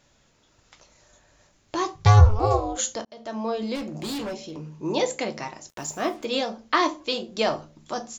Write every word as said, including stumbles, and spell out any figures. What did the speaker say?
Потому что это мой любимый фильм. Несколько раз посмотрел, офигел. Вот